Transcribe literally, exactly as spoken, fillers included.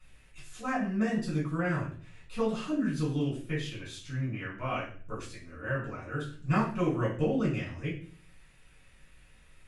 It flattened men to the ground, killed hundreds of little fish in a stream nearby, bursting their air bladders, knocked over a bowling alley,